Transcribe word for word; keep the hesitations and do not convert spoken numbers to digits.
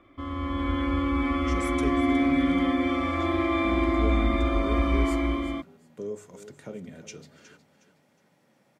Just take the grind the radius of both of the cutting edges.